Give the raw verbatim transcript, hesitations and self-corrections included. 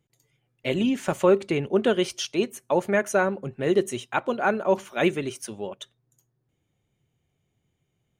Elli verfolgt den Unterricht stets aufmerksam und meldet sich ab und an auch freiwillig zu Wort.